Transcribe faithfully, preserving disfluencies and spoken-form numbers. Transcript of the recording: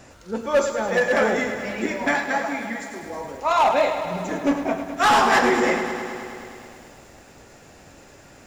The first round. Uh, uh, he, he, Matt, Matthew used to love it. Oh, man! Oh, Matthew's in!